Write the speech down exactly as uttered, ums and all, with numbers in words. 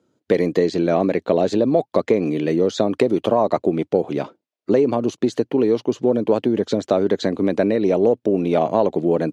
perinteisille amerikkalaisille mokkakengille, joissa on kevyt raakakumipohja. Leimahduspiste tuli joskus vuoden tuhatyhdeksänsataayhdeksänkymmentäneljä lopun ja alkuvuoden